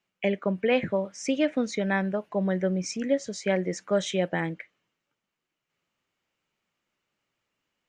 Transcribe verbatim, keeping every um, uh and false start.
El complejo sigue funcionando como el domicilio social de Scotiabank.